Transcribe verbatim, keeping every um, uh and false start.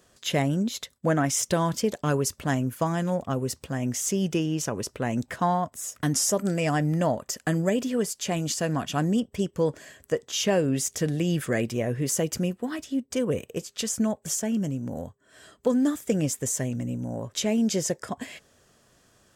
changed. When I started, I was playing vinyl, I was playing C Ds, I was playing carts, and suddenly I'm not. And radio has changed so much. I meet people that chose to leave radio who say to me, why do you do it? It's just not the same anymore. Well, nothing is the same anymore. Change is a... Co-